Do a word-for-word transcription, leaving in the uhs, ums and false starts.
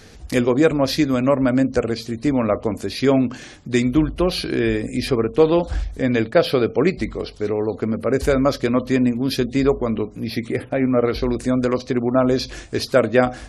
El Gobierno ha sido enormemente restrictivo en la concesión de indultos eh, y sobre todo en el caso de políticos, pero lo que me parece además que no tiene ningún sentido cuando ni siquiera hay una resolución de los tribunales estar ya